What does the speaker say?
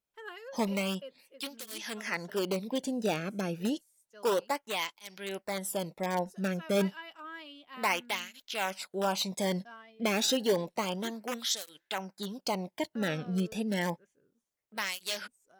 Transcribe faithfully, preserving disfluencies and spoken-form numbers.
Hôm nay, chúng tôi hân hạnh gửi đến quý thính giả bài viết của tác giả Andrew Benson Brown mang tên Đại tá George Washington đã sử dụng tài năng quân sự trong chiến tranh cách mạng như thế nào. Bài do